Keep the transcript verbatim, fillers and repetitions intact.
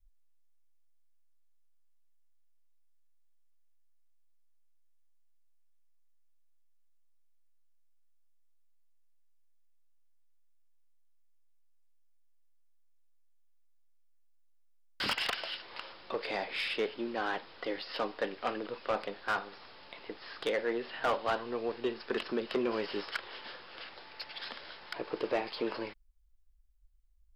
Okay, I shit you not, there's something under the fucking house, and it's scary as hell. I don't know what it is, but it's making noises. I put the vacuum cleaner.